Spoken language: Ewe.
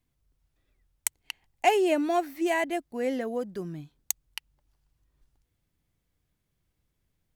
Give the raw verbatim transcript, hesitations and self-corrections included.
eye mɔ vi aɖe koe le wo dome.